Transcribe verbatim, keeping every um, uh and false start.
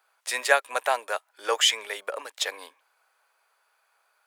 ꯆꯤꯟꯖꯥꯛ ꯃꯇꯥꯡꯗ ꯂꯧꯁꯤꯡ ꯂꯩꯕ ꯑꯃ ꯆꯪꯏ꯫